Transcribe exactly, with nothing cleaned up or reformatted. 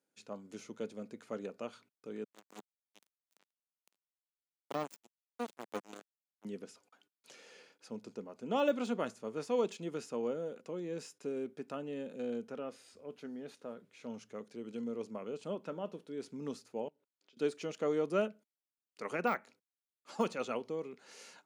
tam wyszukać w antykwariatach, to jest niewesołe. Są to tematy. No ale proszę Państwa, wesołe czy niewesołe, to jest pytanie teraz, o czym jest ta książka, o której będziemy rozmawiać. No tematów tu jest mnóstwo. Czy to jest książka o jodze? Trochę tak. Chociaż autor,